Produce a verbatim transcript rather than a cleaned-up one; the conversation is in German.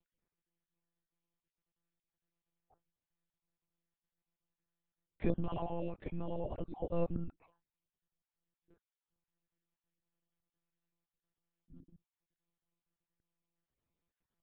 Genau, genau, also, ähm,